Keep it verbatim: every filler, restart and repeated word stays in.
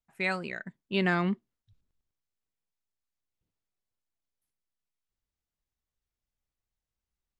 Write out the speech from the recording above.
failure, you know?